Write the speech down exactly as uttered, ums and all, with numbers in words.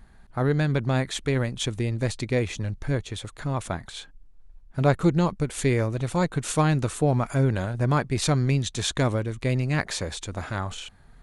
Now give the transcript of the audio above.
I remembered my experience of the investigation and purchase of Carfax, and I could not but feel that if I could find the former owner there might be some means discovered of gaining access to the house.